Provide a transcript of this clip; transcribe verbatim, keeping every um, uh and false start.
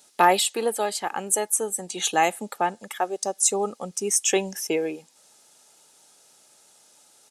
Beispiele solcher Ansätze sind die Schleifenquantengravitation und die Stringtheorie.